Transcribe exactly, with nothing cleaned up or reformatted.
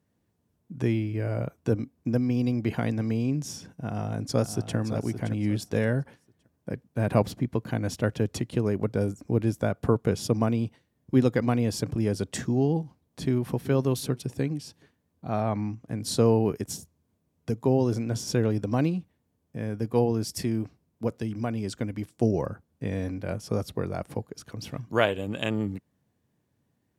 the uh, the the meaning behind the means, uh, and so that's the term uh, so that we kind of use there. That that helps people kind of start to articulate what does what is that purpose. So money, we look at money as simply as a tool to fulfill those sorts of things, um, and so it's the goal isn't necessarily the money. Uh, the goal is to what the money is going to be for, and uh, so that's where that focus comes from. Right, and and